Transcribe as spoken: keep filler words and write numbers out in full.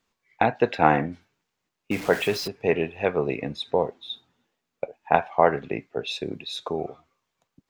At the time, he participated heavily in sports, but half-heartedly pursued school.